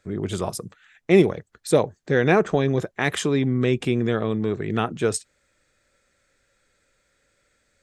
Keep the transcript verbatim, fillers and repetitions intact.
which is awesome. Anyway, so they're now toying with actually making their own movie, not just